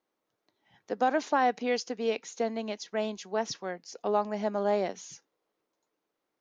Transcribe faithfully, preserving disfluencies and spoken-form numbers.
The butterfly appears to be extending its range westwards along the Himalayas.